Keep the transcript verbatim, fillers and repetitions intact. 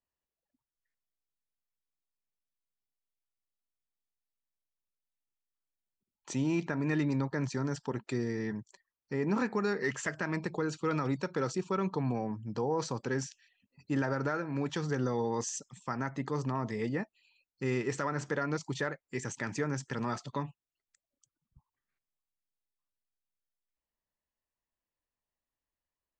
Sí, también eliminó canciones porque eh, no recuerdo exactamente cuáles fueron ahorita, pero sí fueron como dos o tres. Y la verdad, muchos de los fanáticos, ¿no? De ella eh, estaban esperando escuchar esas canciones, pero no las tocó.